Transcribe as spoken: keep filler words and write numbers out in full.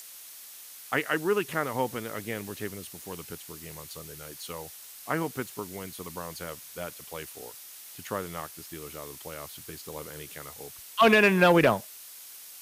I, I really kind of hope, and again, we're taping this before the Pittsburgh game on Sunday night, so I hope Pittsburgh wins so the Browns have that to play for, to try to knock the Steelers out of the playoffs if they still have any kind of hope. Oh, no, no, no, no, we don't.